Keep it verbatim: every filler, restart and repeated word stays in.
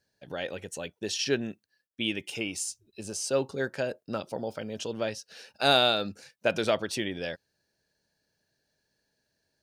right? Like, it's like, this shouldn't be the case. Is this so clear cut, not formal financial advice, um, that there's opportunity there?